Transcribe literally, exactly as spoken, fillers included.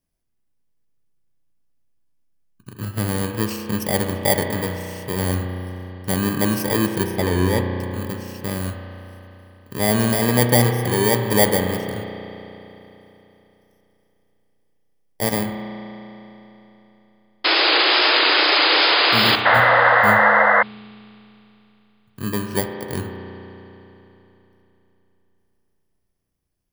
آه، بص مش عارف الفرق بس آه، يعني ماليش أوي في الحلويات. بس آه، يعني معلومات عن الحلويات بلبن مثلا. آه. بالظبط. آه. بالظبط. آه.